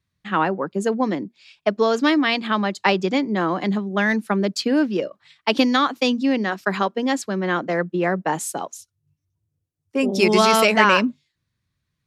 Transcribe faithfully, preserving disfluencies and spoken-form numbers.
how I work as a woman. It blows my mind how much I didn't know and have learned from the two of you. I cannot thank you enough for helping us women out there be our best selves. Thank you. Love Did you say her that. name?